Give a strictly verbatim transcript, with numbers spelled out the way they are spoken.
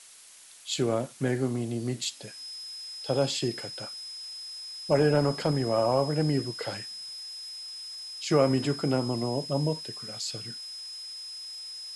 主は恵みに満ちて正しい方。我らの神は憐れみ深い。主は未熟な者を守ってくださる。